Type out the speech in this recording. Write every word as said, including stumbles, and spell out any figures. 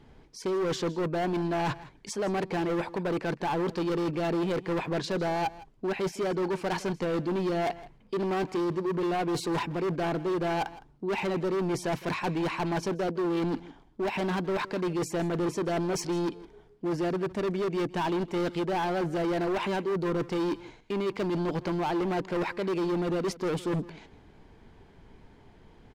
si ay u hesho goob aamin ah isla markaana ay wax ku bari karta carruurta yar ee gaaray heerka waxbarashada. waxay si aad ugu faraxsan tahay dunya in maanta ay dib u bilaabayso waxbaridda ardayda, waxayna dareemaysaa farxad iyo xamaasad aad u weyn. waxayna hadda wax ka dhigaysaa madrasada Nasri. wasaaradda tarbiyadda iyo tacliinta ee qidaaca Gaza ayaana waxay had u dooratay inay ka mid noqoto mucallimaadka wax ka dhigaya madaarista cusub